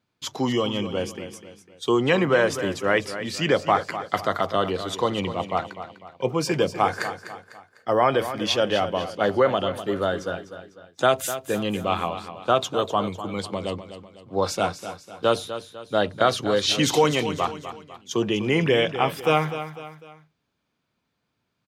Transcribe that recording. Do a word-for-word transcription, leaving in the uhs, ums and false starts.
School Union University. So Union University, right? You see the park after Catalonia, so it's called Union Park. Opposite the park, around the Felicia thereabouts, like where Madam Flavor is at. That's the Nyaniba house. That's where Kwame Nkrumah's mother was at. That's like that's where she's called Nyaniba. So they named her after